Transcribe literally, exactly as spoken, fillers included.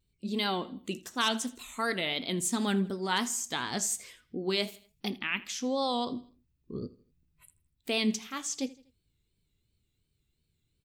you know, the clouds have parted and someone blessed us with an actual fantastic